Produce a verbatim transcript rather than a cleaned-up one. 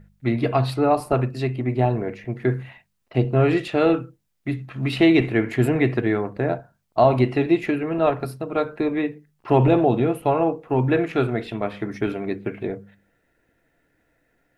Bilgi açlığı asla bitecek gibi gelmiyor. Çünkü teknoloji çağı bir, bir şey getiriyor, bir çözüm getiriyor ortaya. Ama getirdiği çözümün arkasında bıraktığı bir problem oluyor. Sonra o problemi çözmek için başka bir çözüm getiriliyor.